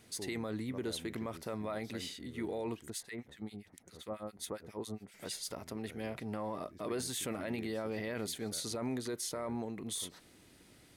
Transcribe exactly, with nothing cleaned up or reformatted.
Das Thema Liebe, das wir gemacht haben, war eigentlich You All Look the Same to Me. Das war zweitausend, ich weiß das Datum nicht mehr genau, aber es ist schon einige Jahre her, dass wir uns zusammengesetzt haben und uns